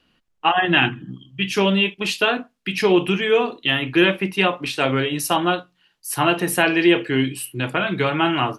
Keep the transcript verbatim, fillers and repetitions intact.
Aynen. Birçoğunu yıkmışlar. Birçoğu duruyor. Yani grafiti yapmışlar böyle. İnsanlar sanat eserleri yapıyor üstünde falan. Görmen lazım.